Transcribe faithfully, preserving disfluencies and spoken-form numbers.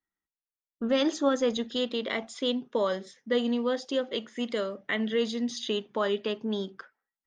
Wells was educated at Saint Paul's, the University of Exeter and Regent Street Polytechnic.